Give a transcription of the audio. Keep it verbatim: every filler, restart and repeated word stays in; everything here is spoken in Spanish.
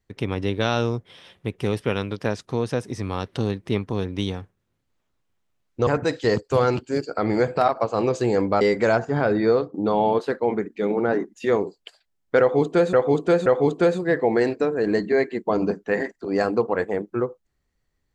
que me ha llegado, me quedo explorando otras cosas y se me va todo el tiempo del día. No, fíjate que esto antes a mí me estaba pasando, sin embargo, eh, gracias a Dios no se convirtió en una adicción. Pero justo eso, pero justo eso, pero justo eso que comentas, el hecho de que cuando estés estudiando, por ejemplo,